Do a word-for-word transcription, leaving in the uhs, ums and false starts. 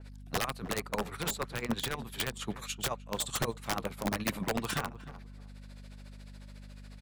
Later bleek overigens dat hij in dezelfde verzetsgroep zat als de grootvader van mijn lieve blonde gade.